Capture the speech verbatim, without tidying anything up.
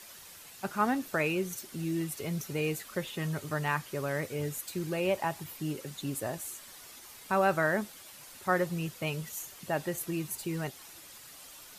A common phrase used in today's Christian vernacular is to lay it at the feet of Jesus. However, part of me thinks that this leads to an